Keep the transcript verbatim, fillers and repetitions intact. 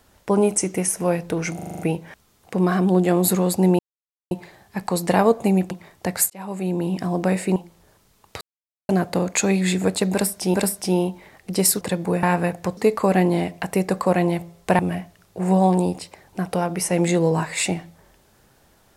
plniť si tie svoje túžby. Pomáham ľuďom s rôznymi ako zdravotnými, tak vzťahovými alebo aj finančnými. Pozrieť na to, čo ich v živote brzdí, brzdí, kde sú trebuje práve po tie korene a tieto korene práve uvoľniť na to, aby sa im žilo ľahšie.